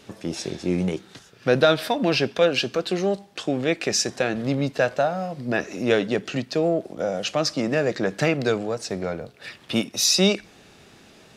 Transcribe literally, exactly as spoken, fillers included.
Puis c'est unique. Mais dans le fond, moi, j'ai pas, j'ai pas toujours trouvé que c'était un imitateur, mais il y a, il y a plutôt... Euh, je pense qu'il est né avec le timbre de voix de ces gars-là. Puis si